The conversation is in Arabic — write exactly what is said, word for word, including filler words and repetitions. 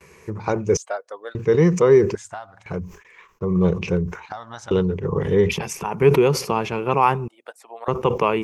تجيب حد است طب أنت ليه طيب تستعبد حد؟ طب ما ت تحاول مثلًا اللي هو إيه مش هاستعبده يا اسطى هاشغّله عندي بس بمرتب ضعيف.